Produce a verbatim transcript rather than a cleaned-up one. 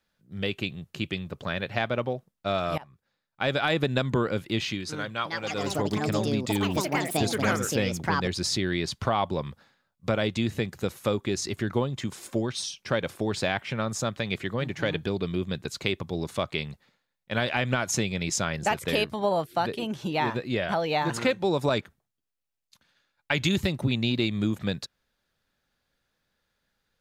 making keeping the planet habitable. Um, yep. I have I have a number of issues, and I'm not, not one of those where we can only do, do one this one thing when there's a serious problem. But I do think the focus, if you're going to force, try to force action on something, if you're going to try mm-hmm. to build a movement that's capable of fucking, and I, I'm not seeing any signs that's that capable of fucking, the, yeah, the, yeah, hell yeah, it's mm-hmm. capable of like. I do think we need a movement